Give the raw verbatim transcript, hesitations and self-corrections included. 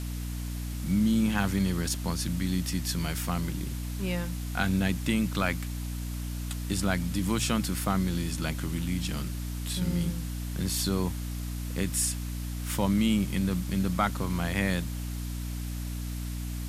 me having a responsibility to my family. Yeah. And I think like it's like devotion to family is like a religion to mm. me. And so it's for me in the in the back of my head,